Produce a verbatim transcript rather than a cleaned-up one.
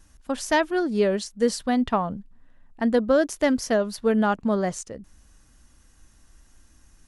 For several years this went on, and the birds themselves were not molested.